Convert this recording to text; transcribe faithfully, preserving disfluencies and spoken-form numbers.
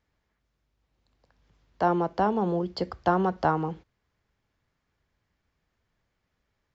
тама тама мультик тама тама